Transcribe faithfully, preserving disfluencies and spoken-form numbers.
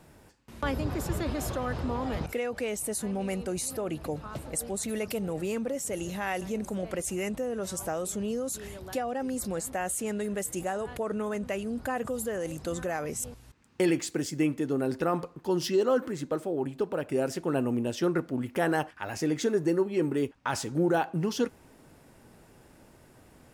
Creo que este es un momento histórico. Es posible que en noviembre se elija a alguien como presidente de los Estados Unidos que ahora mismo está siendo investigado por noventa y un cargos de delitos graves. El expresidente Donald Trump, considerado el principal favorito para quedarse con la nominación republicana a las elecciones de noviembre, asegura no ser